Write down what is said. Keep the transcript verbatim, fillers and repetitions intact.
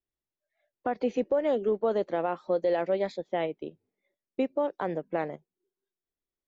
Participó en el grupo de trabajo de la Royal Society, "People and the Planet".